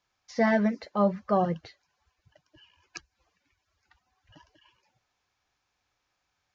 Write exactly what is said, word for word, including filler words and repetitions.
servant of God.